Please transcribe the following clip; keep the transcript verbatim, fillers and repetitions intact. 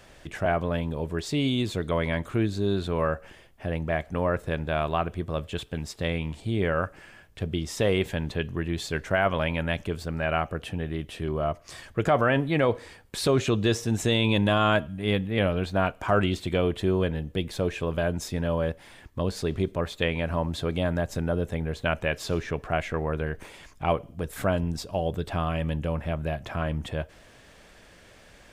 traveling overseas or going on cruises or heading back north. And uh, a lot of people have just been staying here to be safe and to reduce their traveling, and that gives them that opportunity to uh, recover. And, you know, social distancing and not, you know, there's not parties to go to and in big social events, you know, uh, mostly people are staying at home. So again, that's another thing. There's not that social pressure where they're out with friends all the time and don't have that time to